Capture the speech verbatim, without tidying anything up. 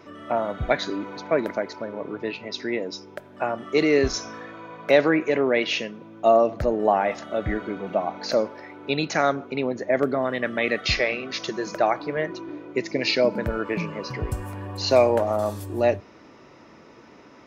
Um, actually, it's probably good if I explain what revision history is. Um, it is every iteration of the life of your Google Doc. So anytime anyone's ever gone in and made a change to this document, it's going to show up in the revision history. So um, let